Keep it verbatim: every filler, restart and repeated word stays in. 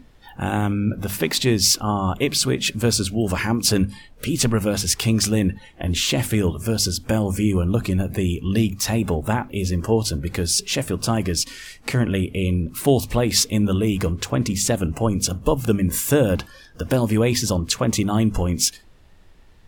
Um, the fixtures are Ipswich versus Wolverhampton, Peterborough versus Kings Lynn, and Sheffield versus Bellevue. And looking at the league table, that is important because Sheffield Tigers currently in fourth place in the league on twenty-seven points. Above them in third, the Bellevue Aces on twenty-nine points.